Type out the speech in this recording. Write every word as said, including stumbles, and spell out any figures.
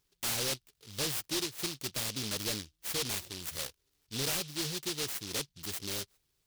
آیت وَذْکُرْ فِی الْکِتَابِ مریم سے ماخوذ ہے۔ مراد یہ ہے کہ وہ صورت جس میں